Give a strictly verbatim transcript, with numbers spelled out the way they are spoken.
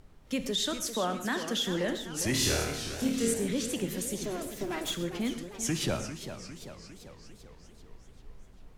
Gibt es Schutz vor und nach der Schule? Sicher. Gibt es die richtige Versicherung für mein Schulkind? Sicher.